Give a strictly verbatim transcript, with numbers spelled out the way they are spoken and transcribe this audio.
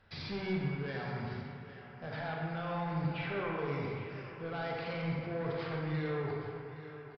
see them, and have known truly that I came forth from you.